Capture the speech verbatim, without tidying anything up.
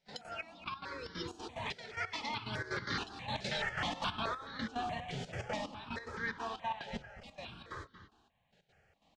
calories.